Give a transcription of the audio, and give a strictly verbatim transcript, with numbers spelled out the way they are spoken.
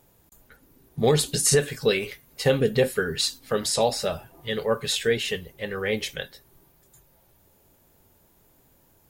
More specifically, timba differs from salsa in orchestration and arrangement.